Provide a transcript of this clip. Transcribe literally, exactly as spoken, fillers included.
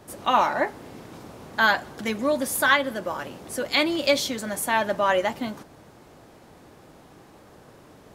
are, uh, they rule the side of the body. So any issues on the side of the body, that can include